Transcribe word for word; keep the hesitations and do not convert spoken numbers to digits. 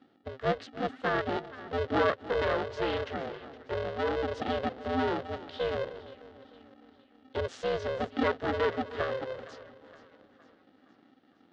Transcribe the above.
That's pathetic. What the Alexandria? The Romans ate it through and killed. In season with pepper and condiments.